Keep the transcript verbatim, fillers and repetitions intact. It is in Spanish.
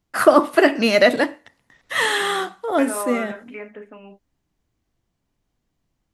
compra ni era la... O pero los sea, clientes son